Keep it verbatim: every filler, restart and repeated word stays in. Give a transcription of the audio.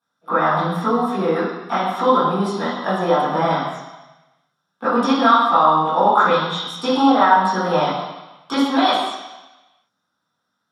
ground in full view and full amusement of the other bands. But we did not fold or cringe, sticking it out until the end. Dismiss!